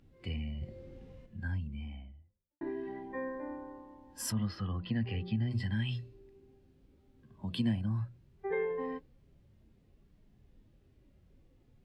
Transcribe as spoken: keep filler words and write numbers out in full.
ってないね。そろそろ起きなきゃいけないんじゃない？起きないの？